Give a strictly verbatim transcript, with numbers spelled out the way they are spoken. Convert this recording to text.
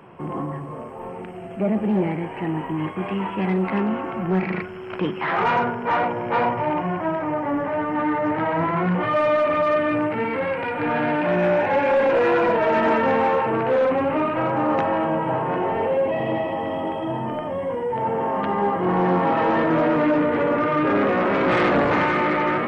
Saudara pendengar, selamat mengikuti siaran kami Merdeka.